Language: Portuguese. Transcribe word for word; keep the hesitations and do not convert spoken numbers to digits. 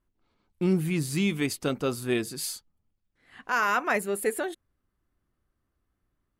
invisíveis tantas vezes. Ah, mas vocês são